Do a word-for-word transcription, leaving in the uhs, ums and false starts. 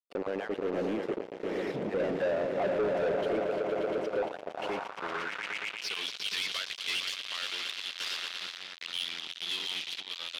and learn everything on YouTube. And uh, I built a cake, cake for. So, so you buy the cake, part of it, and you glue them to a